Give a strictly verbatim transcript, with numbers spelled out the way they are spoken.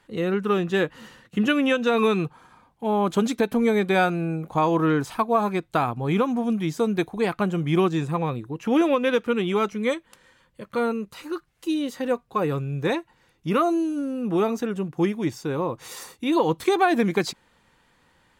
예를 들어 이제 김정인 위원장은 어, 전직 대통령에 대한 과오를 사과하겠다 뭐 이런 부분도 있었는데 그게 약간 좀 미뤄진 상황이고 주호영 원내대표는 이 와중에 약간 태극기 세력과 연대 이런 모양새를 좀 보이고 있어요. 이거 어떻게 봐야 됩니까?